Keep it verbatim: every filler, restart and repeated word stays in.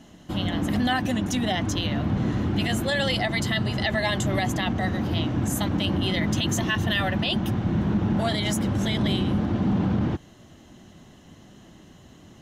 King, and I was like, I'm not gonna do that to you. Because literally every time we've ever gone to a rest stop Burger King, something either takes a half an hour to make, or they just completely